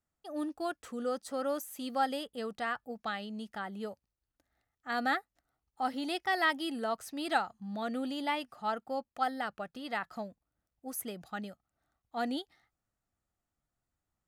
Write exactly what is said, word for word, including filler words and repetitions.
अनि उनको ठुलो छोरो शिवले एउटा उपाय निकाल्यो, आमा, अहिलेका लागि लक्ष्मी र मनुलीलाई घरको पल्लापट्टि राखौँ, उसले भन्यो, अनि